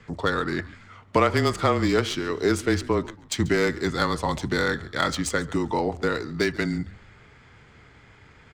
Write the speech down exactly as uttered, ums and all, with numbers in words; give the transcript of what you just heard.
clarity. But I think that's kind of the issue. Is Facebook too big? Is Amazon too big? As you said, Google. They're, they've been